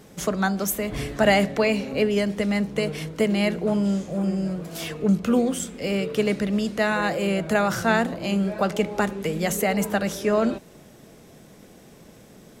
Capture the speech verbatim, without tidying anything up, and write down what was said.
formándose para después, evidentemente, tener un, un, un plus eh, que le permita eh, trabajar en cualquier parte, ya sea en esta región.